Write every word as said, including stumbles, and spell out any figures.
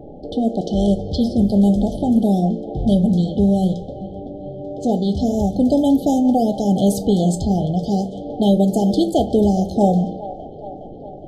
ทั่วประเทศที่คุณกำลังรับฟังเราในวันนี้ด้วยสวัสดีค่ะคุณกำลังฟังรายการ เอส บี เอส ไทยนะคะในวันจันทร์ที่เจ็ดตุลาคม